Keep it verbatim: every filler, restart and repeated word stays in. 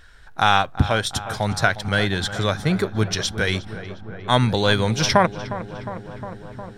uh, post-contact meters, because I think it would just be unbelievable. I'm just trying to...